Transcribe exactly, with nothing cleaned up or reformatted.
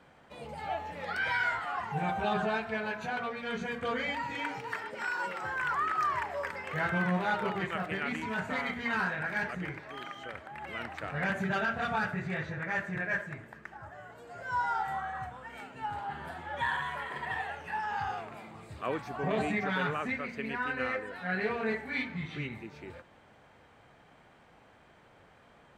Un applauso anche a Lanciano millenovecentoventi che hanno onorato questa bellissima semifinale, ragazzi. Ragazzi, dall'altra parte si esce, ragazzi, ragazzi. A oggi pomeriggio per l'altra semifinale alle ore quindici. quindici.